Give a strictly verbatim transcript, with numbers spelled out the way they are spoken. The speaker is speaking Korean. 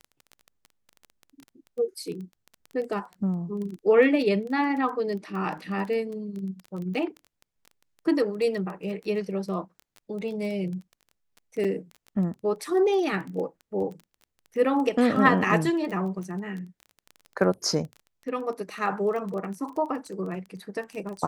그렇지. 그러니까 어. 음, 원래 옛날하고는 다 다른 건데, 근데 우리는 막 예, 예를 들어서 우리는 그 응. 뭐 천혜향 뭐 뭐 그런 게 다 응, 응, 응, 응. 나중에 나온 거잖아. 그렇지. 그런 것도 다 뭐랑 뭐랑 섞어가지고 막 이렇게 조작해가지고